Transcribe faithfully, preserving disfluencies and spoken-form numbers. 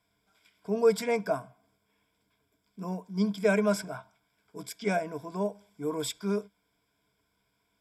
今後いちねんかんの任期でありますが、お付き合いのほどよろしく